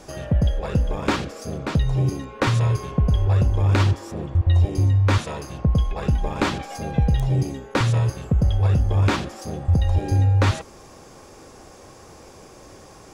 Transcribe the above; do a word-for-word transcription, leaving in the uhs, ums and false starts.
White body from cold solid. White body from cold solid. White body from cold solid. White body from cold.